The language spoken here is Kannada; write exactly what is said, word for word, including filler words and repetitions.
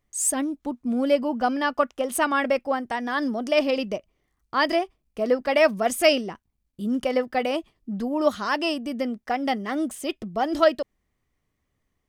ಸಣ್ಪುಟ್ ಮೂಲೆಗೂ ಗಮನ ಕೊಟ್ ಕೆಲ್ಸ ಮಾಡ್ಬೇಕು ಅಂತ ನಾನ್ ಮೊದ್ಲೇ ಹೇಳಿದ್ದೆ, ಆದ್ರೆ ಕೆಲ್ವ್ ಕಡೆ ವರ್ಸೇ ಇಲ್ಲ, ಇನ್ ಕೆಲ್ವ್ ಕಡೆ ಧೂಳು ಹಾಗೇ ಇದ್ದಿದ್ದನ್ ಕಂಡ ನಂಗ್ ಸಿಟ್ ಬಂದ್ಹೋಯ್ತು.